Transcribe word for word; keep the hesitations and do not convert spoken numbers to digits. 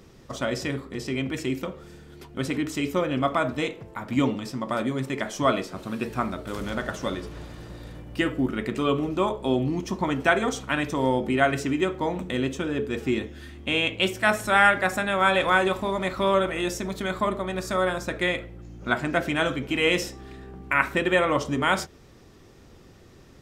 O sea, ese, ese gameplay se hizo, o ese clip se hizo en el mapa de avión. Ese mapa de avión es de casuales, actualmente estándar, pero bueno, era casuales. ¿Qué ocurre? Que todo el mundo, o muchos comentarios, han hecho viral ese vídeo con el hecho de decir eh, es casual, casual no vale, oh, yo juego mejor, yo sé mucho mejor con menos horas, no sé qué. La gente al final lo que quiere es hacer ver a los demás